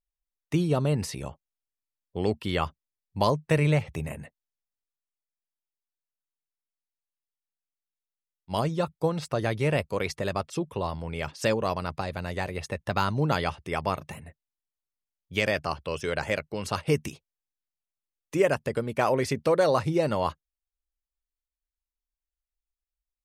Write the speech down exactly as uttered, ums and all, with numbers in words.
Tiia Mensio. Lukija Valtteri Lehtinen. Maija, Konsta ja Jere koristelevat suklaamunia seuraavana päivänä järjestettävää munajahtia varten. Jere tahtoo syödä herkkunsa heti. Tiedättekö, mikä olisi todella hienoa?